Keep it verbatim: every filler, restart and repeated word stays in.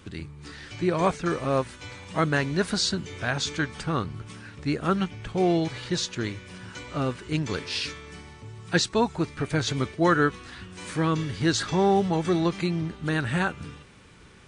the author of Our Magnificent Bastard Tongue, The Untold History of English. I spoke with Professor McWhorter from his home overlooking Manhattan.